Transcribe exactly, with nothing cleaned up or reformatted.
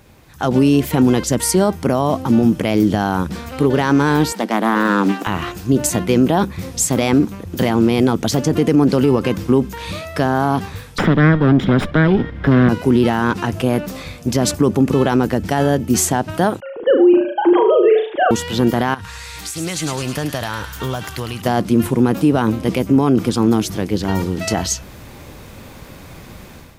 Avui fem una excepció, però amb un parell de programes de cara a mig setembre serem realment el Passatge Tete Montoliu, aquest club que serà doncs, l'espai que acollirà aquest Jazz Club, un programa que cada dissabte us presentarà, si més no ho intentarà, l'actualitat informativa d'aquest món que és el nostre, que és el jazz.